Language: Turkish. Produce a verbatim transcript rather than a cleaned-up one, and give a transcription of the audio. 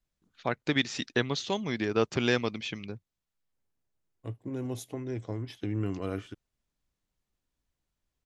Farklı birisi. Emma Stone muydu ya da hatırlayamadım şimdi. Aklımda Emma Stone diye kalmış da bilmiyorum, araştır.